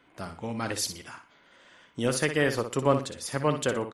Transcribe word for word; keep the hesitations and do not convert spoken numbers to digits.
말했습니다. 이어 세계에서 두 번째, 세 번째로